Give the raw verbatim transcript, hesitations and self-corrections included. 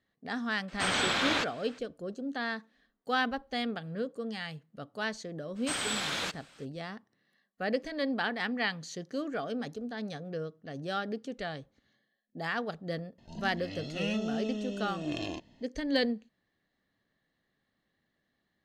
đã hoàn thành sự cứu rỗi cho của chúng ta qua báp têm bằng nước của Ngài và qua sự đổ huyết của Ngài trên thập tự giá. Và Đức Thánh Linh bảo đảm rằng sự cứu rỗi mà chúng ta nhận được là do Đức Chúa Trời đã hoạch định và được thực hiện bởi Đức Chúa Con. Đức Thánh Linh